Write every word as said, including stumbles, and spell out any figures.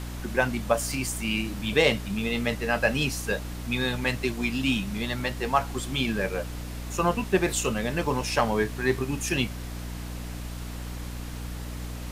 più grandi bassisti viventi, mi viene in mente Nathan East, mi viene in mente Will Lee, mi viene in mente Marcus Miller, sono tutte persone che noi conosciamo per le produzioni